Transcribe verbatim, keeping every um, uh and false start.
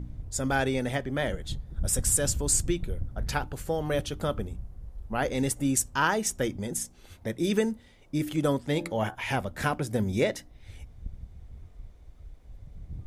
somebody in a happy marriage, a successful speaker, a top performer at your company, right? And it's these I statements that even if you don't think or have accomplished them yet,